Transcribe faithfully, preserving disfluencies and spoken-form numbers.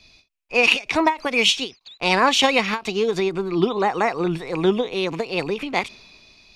Uh, come back with your sheep, and I'll show you how to use a leafy veg.